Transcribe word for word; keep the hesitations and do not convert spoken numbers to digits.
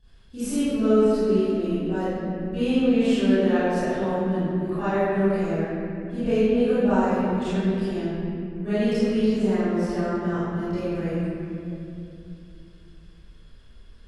He seemed loath to leave me, but, being reassured that I was at home and required no care, he bade me good-bye and returned to camp, ready to lead his animals down the mountain at daybreak.